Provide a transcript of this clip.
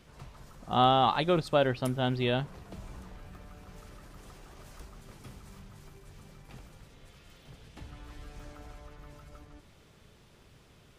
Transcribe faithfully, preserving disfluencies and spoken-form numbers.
Uh, I go to spider sometimes, yeah.